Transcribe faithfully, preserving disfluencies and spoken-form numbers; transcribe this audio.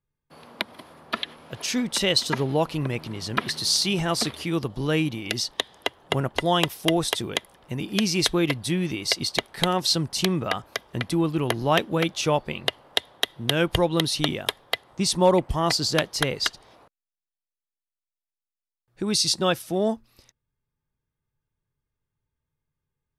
A true test of the locking mechanism is to see how secure the blade is when applying force to it, and the easiest way to do this is to carve some timber and do a little lightweight chopping. No problems here. This model passes that test. Who is this knife for?